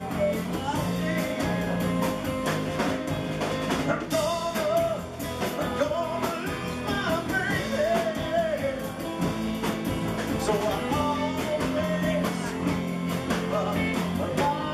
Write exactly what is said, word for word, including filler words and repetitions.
So I